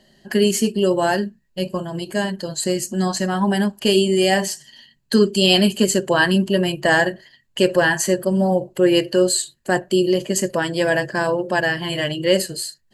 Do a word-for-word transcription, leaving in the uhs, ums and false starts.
crisis global económica, entonces no sé más o menos qué ideas tú tienes que se puedan implementar, que puedan ser como proyectos factibles que se puedan llevar a cabo para generar ingresos.